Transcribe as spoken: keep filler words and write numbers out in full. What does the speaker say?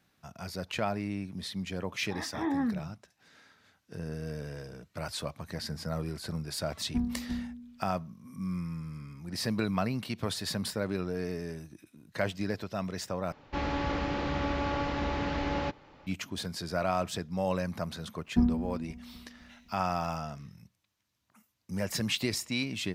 a začali, myslím, že rok šedesát tenkrát e, pracovat, pak já jsem se narodil v sedmdesát tři. A mm, když jsem byl malinký, prostě jsem strávil e, každý leto tam v restauraci. Díčku jsem se zahrál před mólem, tam jsem skočil do vody a měl jsem štěstí, že